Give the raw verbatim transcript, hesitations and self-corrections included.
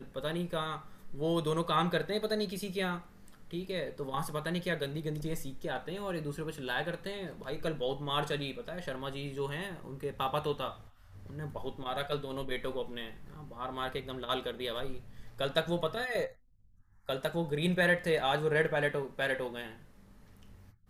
पता नहीं कहाँ वो दोनों काम करते हैं, पता नहीं किसी के यहाँ, ठीक है। तो वहाँ से पता नहीं क्या गंदी गंदी चीज़ें सीख के आते हैं और एक दूसरे पर चिल्लाया करते हैं। भाई कल बहुत मार चली, पता है शर्मा जी जो हैं उनके पापा तोता, उन्होंने बहुत मारा कल दोनों बेटों को अपने, हाँ, बाहर मार के एकदम लाल कर दिया भाई। कल तक वो पता है, कल तक वो ग्रीन पैरेट थे, आज वो रेड पैरेट हो पैरेट हो गए हैं।